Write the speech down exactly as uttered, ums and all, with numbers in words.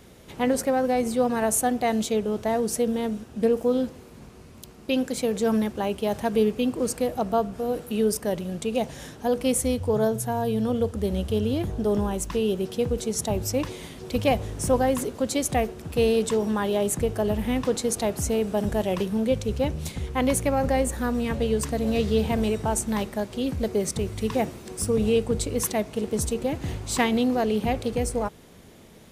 And उसके बाद guys जो हमारा सन टैन शेड होता है उसे मैं बिल्कुल पिंक शेड जो हमने अप्लाई किया था बेबी पिंक उसके अबव यूज़ कर रही हूँ, ठीक है, हल्के से कोरल सा यू नो लुक देने के लिए दोनों आइज़ पे। ये देखिए कुछ इस टाइप से, ठीक है। सो गाइज कुछ इस टाइप के जो हमारी आइज़ के कलर हैं कुछ इस टाइप से बनकर रेडी होंगे, ठीक है। एंड इसके बाद गाइज हम यहाँ पे यूज़ करेंगे, ये है मेरे पास नायका की लिपस्टिक, ठीक है। सो ये कुछ इस टाइप की लिपस्टिक है, शाइनिंग वाली है, ठीक है। सो